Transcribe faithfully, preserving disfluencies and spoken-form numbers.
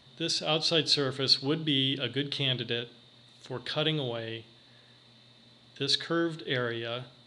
This outside surface would be a good candidate for cutting away this curved area